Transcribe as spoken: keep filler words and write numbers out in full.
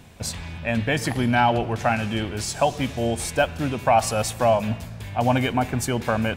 And basically now what we're trying to do is help people step through the process from, I want to get my concealed permit,